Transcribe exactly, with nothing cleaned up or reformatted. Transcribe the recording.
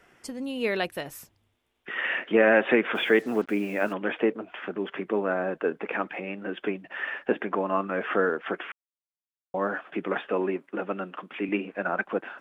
to the new year like this? Yeah, I'd say frustrating would be an understatement for those people. Uh, the, the campaign has been has been going on now for, for more. People are still li- living in completely inadequate